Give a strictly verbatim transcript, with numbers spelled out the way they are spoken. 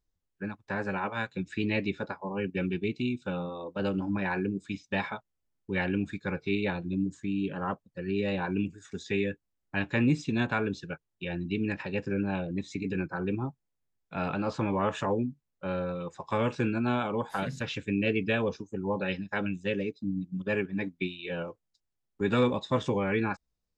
اللي انا كنت عايز العبها. كان في نادي فتح قريب جنب بيتي، فبداوا ان هم يعلموا فيه سباحه، ويعلموا فيه كاراتيه، يعلموا فيه العاب قتاليه، يعلموا فيه فروسيه. انا كان نفسي ان انا اتعلم سباحه، يعني دي من الحاجات اللي انا نفسي جدا اتعلمها. آه، انا اصلا ما بعرفش اعوم. آه، فقررت ان انا اروح استكشف النادي ده واشوف الوضع هناك عامل ازاي. لقيت ان المدرب هناك بي آه، بيدرب اطفال صغيرين على